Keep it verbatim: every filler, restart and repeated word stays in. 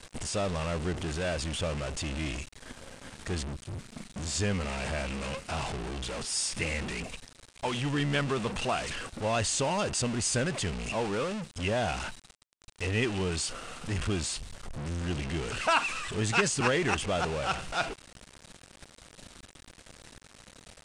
the sideline, I ripped his ass. He was talking about T V. Because Zim and I had an oh, it was outstanding. Oh, you remember the play? Well, I saw it. Somebody sent it to me. Oh, really? Yeah. And it was, it was really good. It was against the Raiders, by the way.